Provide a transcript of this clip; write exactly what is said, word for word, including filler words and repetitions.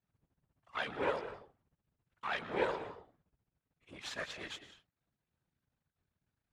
I will. I will. He set his